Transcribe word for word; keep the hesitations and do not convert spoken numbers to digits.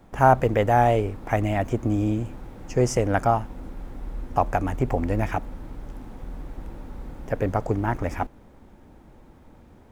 ถ้าเป็นไปได้ภายในอาทิตย์นี้ช่วยเซ็นแล้วก็ตอบกลับมาที่ผมด้วยนะครับจะเป็นพระคุณมากเลยครับ